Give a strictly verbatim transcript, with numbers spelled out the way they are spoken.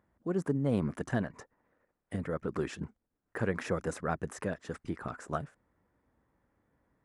What is the name of the tenant? Interrupted Lucian, cutting short this rapid sketch of Peacock's life.